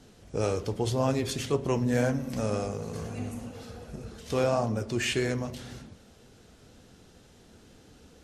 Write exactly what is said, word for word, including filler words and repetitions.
To pozvání přišlo pro mě, to já netuším.